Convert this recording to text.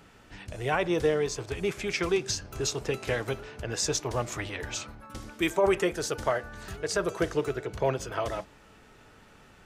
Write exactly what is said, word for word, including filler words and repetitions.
And the idea there is if there are any future leaks, this will take care of it, and the system will run for years. Before we take this apart, let's have a quick look at the components and how it operates.